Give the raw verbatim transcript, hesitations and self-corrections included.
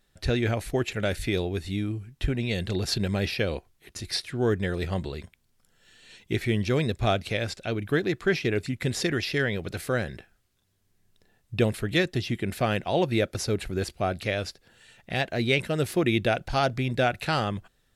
tell you how fortunate I feel with you tuning in to listen to my show. It's extraordinarily humbling. If you're enjoying the podcast, I would greatly appreciate it if you'd consider sharing it with a friend. Don't forget that you can find all of the episodes for this podcast at a yank on the footy dot podbean dot com